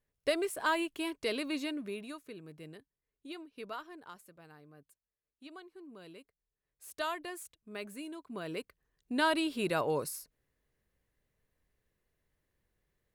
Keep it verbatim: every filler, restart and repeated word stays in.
تٔمِس آیہِ کینٛہہ ٹیلی ویژن ویڈیو فلمہٕ دِنہٕ یِم حباہن آسہٕ بنٲومٕژ، یِمن ہُنٛد مٲلِک سٹارڈسٹ میگزینُک مٲلِک ناری ہیرا اوس۔